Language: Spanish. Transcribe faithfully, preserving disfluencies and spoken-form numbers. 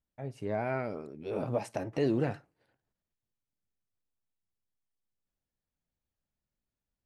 Parecía uh, bastante dura.